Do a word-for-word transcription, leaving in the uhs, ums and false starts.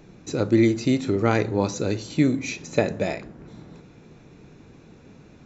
His ability to write was a huge setback.